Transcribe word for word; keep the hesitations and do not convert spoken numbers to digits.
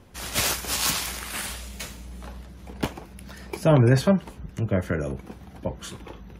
Starting with this one, I'll go for a little box